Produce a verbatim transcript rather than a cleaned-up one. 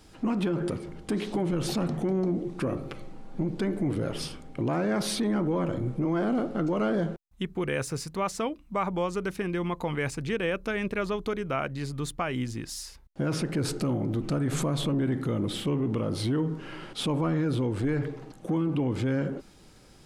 Não adianta, tem que conversar com o Trump. Não tem conversa. Lá é assim agora, não era, agora é. E por essa situação, Barbosa defendeu uma conversa direta entre as autoridades dos países. Essa questão do tarifaço americano sobre o Brasil só vai resolver quando houver